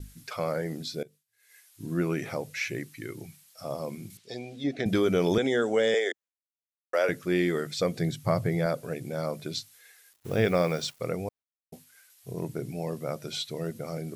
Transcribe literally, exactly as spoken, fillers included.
times that really help shape you. Um, and you can do it in a linear way or radically, or if something's popping out right now, just lay it on us. But I want to know a little bit more about the story behind the